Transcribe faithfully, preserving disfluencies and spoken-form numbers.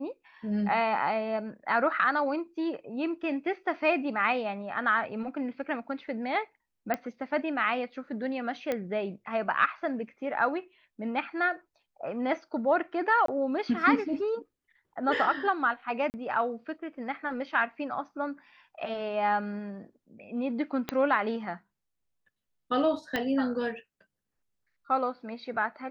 امم. آه، اروح انا وانتي يمكن تستفادي معايا، يعني انا ع- ممكن الفكره ما تكونش في دماغك بس تستفادي معايا تشوف الدنيا ماشيه ازاي، هيبقى احسن بكتير قوي من ان احنا ناس كبار كده ومش عارفين نتأقلم مع الحاجات دي، او فكره ان احنا مش عارفين اصلا آم، ندي كنترول عليها. خلاص خلينا نجرب. خلاص ماشي، بعتها